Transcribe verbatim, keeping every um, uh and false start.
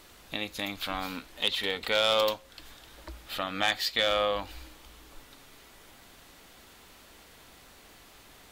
anything from H B O Go, from Mexico,